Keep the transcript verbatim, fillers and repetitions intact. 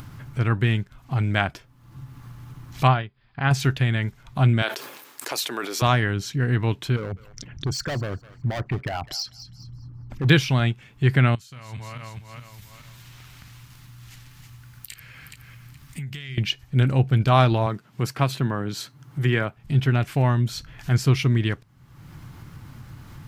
that are being unmet. By ascertaining unmet customer desires, you're able to discover market gaps. Additionally, you can also engage in an open dialogue with customers via internet forums and social media.